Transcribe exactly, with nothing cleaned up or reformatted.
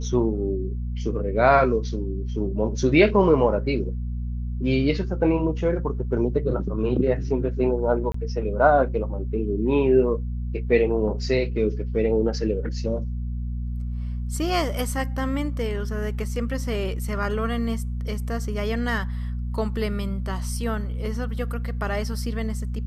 su, su regalo, su, su, mo- su día conmemorativo. Y eso está también muy chévere porque permite que las familias siempre tengan algo que celebrar, que los mantenga unidos, que esperen un obsequio, que esperen una celebración. Sí, e- exactamente, o sea, de que siempre se, se valoren est- estas y haya una complementación. Eso yo creo que para eso sirven este tipo